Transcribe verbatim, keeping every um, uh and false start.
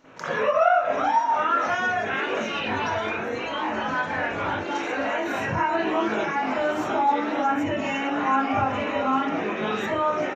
Have a look at the song once again on public lawn. So